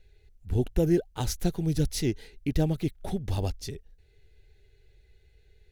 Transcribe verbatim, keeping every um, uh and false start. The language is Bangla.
ভোক্তাদের আস্থা কমে যাচ্ছে এটা আমাকে খুব ভাবাচ্ছে।